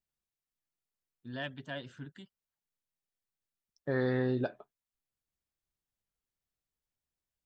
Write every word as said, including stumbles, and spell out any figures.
اللاعب بتاعي افريقي. آه لا.